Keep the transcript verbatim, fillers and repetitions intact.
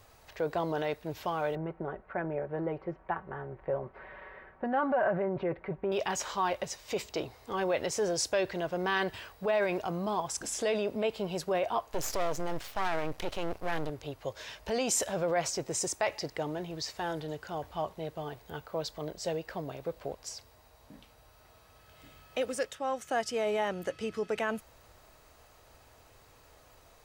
after a gunman opened fire at a midnight premiere of the latest Batman film. The number of injured could be as high as fifty. Eyewitnesses have spoken of a man wearing a mask, slowly making his way up the stairs and then firing, picking random people. Police have arrested the suspected gunman. He was found in a car parked nearby. Our correspondent Zoe Conway reports. It was at twelve thirty a m that people began